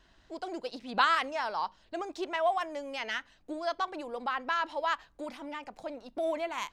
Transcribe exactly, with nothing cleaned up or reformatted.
กูต้องอยู่กับอีผีบ้านเนี่ยเหรอแล้วมึงคิดไหมว่าวันนึงเนี่ยนะกูจะต้องไปอยู่โรงพยาบาลบ้าเพราะว่ากูทำงานกับคนอย่างอีปูเนี่ยแหละ